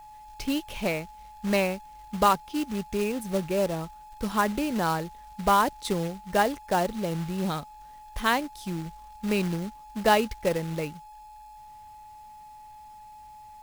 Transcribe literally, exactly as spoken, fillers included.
ਠੀਕ ਹੈ ਮੈਂ ਬਾਕੀ ਡਿਟੇਲਜ਼ ਵਗ਼ੈਰਾ ਤੁਹਾਡੇ ਨਾਲ ਬਾਅਦ 'ਚੋਂ ਗੱਲ ਕਰ ਲੈਂਦੀ ਹਾਂ ਥੈਂਕ ਯੂ ਮੈਨੂੰ ਗਾਈਡ ਕਰਨ ਲਈ